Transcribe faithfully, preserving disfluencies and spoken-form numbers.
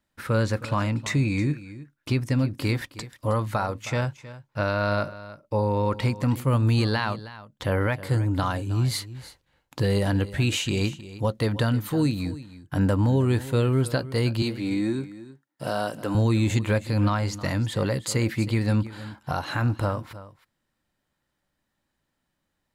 refers a client to you, give them a gift or a voucher, uh, or take them for a meal out to recognize the, and appreciate what they've done for you. And the more referrals that they give you, uh, the more you should recognize them. So let's say if you give them a hamper